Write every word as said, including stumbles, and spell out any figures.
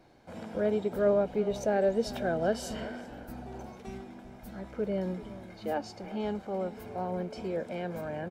ready to grow up either side of this trellis. I put in just a handful of volunteer amaranth.